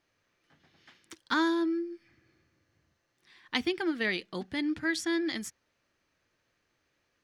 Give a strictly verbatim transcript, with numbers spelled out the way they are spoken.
Um, I think I'm a very open person, and